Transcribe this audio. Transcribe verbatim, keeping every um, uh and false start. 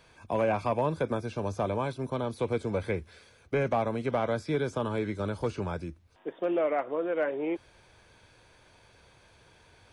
آقای اخوان خدمت شما سلام عرض می‌کنم، صبحتون بخیر. به برنامه بررسی رسانه‌های بیگانه خوش اومدید. بسم الله الرحمن الرحیم.